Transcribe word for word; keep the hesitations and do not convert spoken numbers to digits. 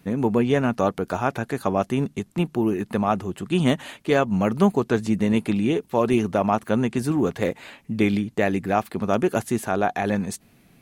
ने मुबैना तौर पर कहा था कि खवातीन इतनी पूरी इत्तेमाद हो चुकी हैं कि अब मर्दों को तरजीह देने के लिए फौरी इक़दामात करने की जरूरत है। डेली टेलीग्राफ के मुताबिक अस्सी साला एलन